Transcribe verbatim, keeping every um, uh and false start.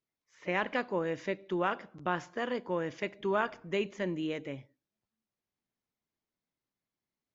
Zeharkako efektuak bazterreko efektuak deitzen diete.